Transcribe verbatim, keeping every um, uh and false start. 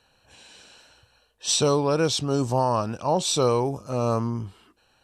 So let us move on. Also, um,